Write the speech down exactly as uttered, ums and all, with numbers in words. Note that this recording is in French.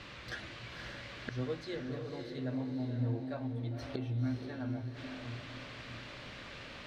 Je retire bien volontiers l'amendement numéro quarante-huit et je maintiens l'amendement.